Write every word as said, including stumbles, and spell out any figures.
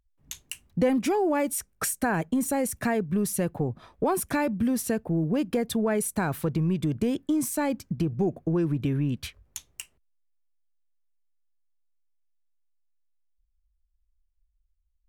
Dem draw white star inside sky blue circle. One sky blue circle wey get white star for the middle dey inside the book wey we dey read.